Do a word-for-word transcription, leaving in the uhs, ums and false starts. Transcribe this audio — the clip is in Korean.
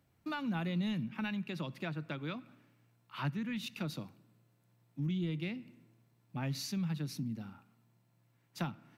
마지막 날에는 하나님께서 어떻게 하셨다고요? 아들을 시켜서 우리에게 말씀하셨습니다. 자,